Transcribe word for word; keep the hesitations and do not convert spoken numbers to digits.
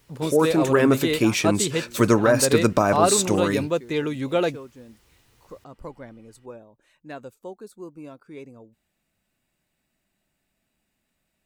important ramifications for the rest of the Bible story. Programming as well. Now the focus will be on creating a